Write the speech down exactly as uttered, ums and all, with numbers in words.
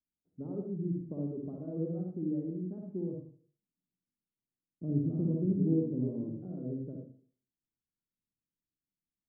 Na hora que o juiz falou parar, eu relaxei, aí ele encaixou. Ah, ele tá batendo boca lá. Ah, ele tá...